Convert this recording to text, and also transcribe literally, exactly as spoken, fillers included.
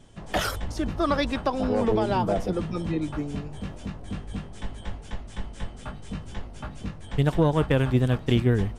Sino to nakikita kong lumalakad sa loob ng building? Pinakuha ko pero hindi na nag-trigger eh.